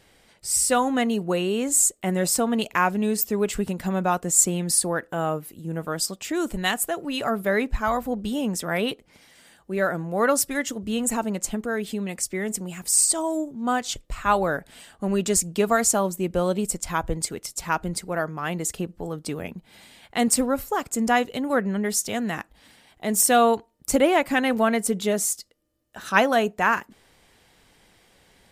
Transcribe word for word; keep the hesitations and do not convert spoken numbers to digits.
so many ways and there's so many avenues through which we can come about the same sort of universal truth. And that's that we are very powerful beings, right? We are immortal spiritual beings having a temporary human experience, and we have so much power when we just give ourselves the ability to tap into it, to tap into what our mind is capable of doing, and to reflect and dive inward and understand that. And so today I kind of wanted to just highlight that.